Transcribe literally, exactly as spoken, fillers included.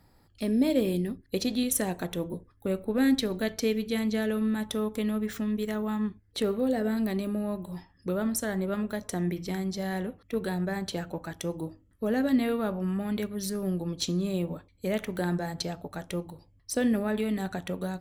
Emmere eno ekigiyisa akatogo kwe kuba nti ogatta ebijanjaalo mu matooke n'obifumbira wamu. Ky'oba olaba nga ne muwogo bwe bamusala ne bamugatta mu bijanjaalo tugamba nti ako katogo. Olaba ne bwe bummonde buzungu mu kinyeebwa era tugamba nti ako katogo. So nno waliyo n'akatogo